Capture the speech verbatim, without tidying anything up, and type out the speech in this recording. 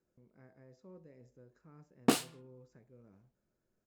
I I saw there is the cars and motorcycle lah